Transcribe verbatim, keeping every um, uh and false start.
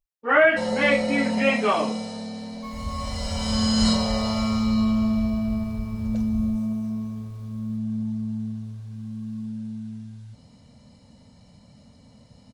Birds make you jingle.